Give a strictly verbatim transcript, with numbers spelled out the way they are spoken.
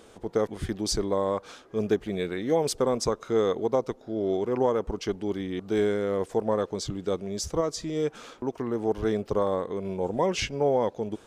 putea fi duse la îndeplinire. Eu am speranța că, odată cu reluarea procedurii de formare a Consiliului de Administrație, lucrurile vor reintra în normal și noua conducere